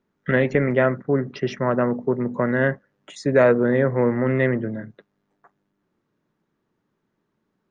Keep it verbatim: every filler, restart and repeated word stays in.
اونایی که میگن پول چشم آدمو کور میکنه چیزی درباره هورمون نمیدونند.